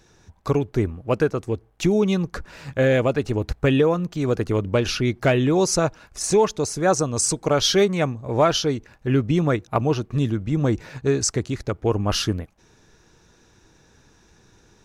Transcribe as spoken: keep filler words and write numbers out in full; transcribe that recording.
крутым. Вот этот вот тюнинг, э, вот эти вот пленки, вот эти вот большие колеса, все, что связано с украшением вашей любимой, а может нелюбимой э, с каких-то пор машины.